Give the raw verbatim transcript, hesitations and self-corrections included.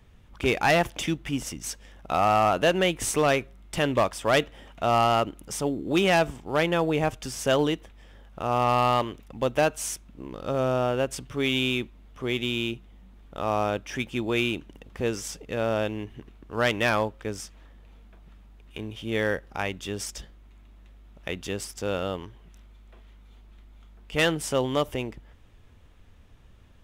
Okay, I have two P Cs. Uh, that makes like ten bucks, right? Uh, so we have right now we have to sell it, um, but that's uh, that's a pretty pretty uh, tricky way, because uh, right now, because in here I just I just um, can sell nothing.